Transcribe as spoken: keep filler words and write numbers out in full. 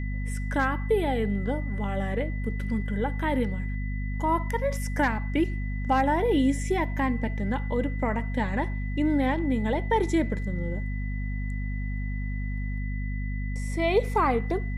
Scrap ചെയ്യുക എന്നത് വളരെ ബുദ്ധിമുട്ടുള്ള കാര്യമാണ്. കോക്കനട്ട് സ്ക്രാപ്പിംഗ് വളരെ ഈസി ആക്കാൻ പറ്റുന്ന ഒരു പ്രൊഡക്റ്റാണ് ഇന്ന് ഞാൻ നിങ്ങളെ പരിചയപ്പെടുത്തുന്നത്. സേഫായിട്ടും